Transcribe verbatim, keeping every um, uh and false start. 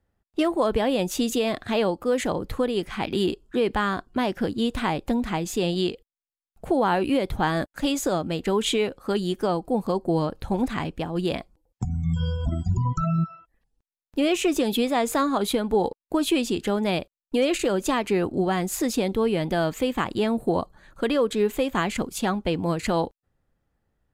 烟火表演期间，还有歌手托利·凯利、瑞巴、麦克伊泰登台献艺，酷儿乐团、黑色美洲狮和一个共和国同台表演。纽约市警局在三号宣布，过去几周内，纽约市有价值五万四千多元的非法烟火和六支非法手枪被没收。